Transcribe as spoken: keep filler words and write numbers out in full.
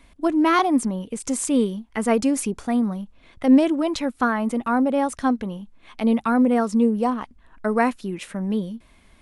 What maddens me is to see, as I do see plainly, that Midwinter finds in Armadale's company, and in Armadale's new yacht, a refuge from me.